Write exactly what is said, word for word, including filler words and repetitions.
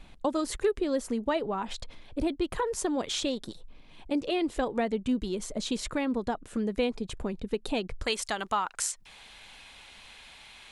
Although scrupulously whitewashed, it had become somewhat shaky, and Anne felt rather dubious as she scrambled up from the vantage point of a keg placed on a box.